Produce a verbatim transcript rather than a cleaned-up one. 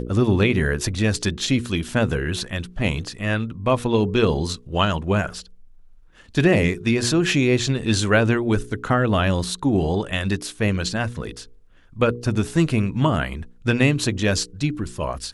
A little later, it suggested chiefly feathers and paint and Buffalo Bill's Wild West. Today, the association is rather with the Carlisle School and its famous athletes. But to the thinking mind, the name suggests deeper thoughts